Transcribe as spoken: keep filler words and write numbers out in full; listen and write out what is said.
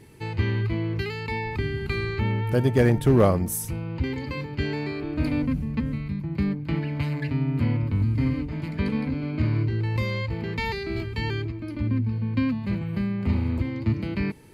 Then you get into runs.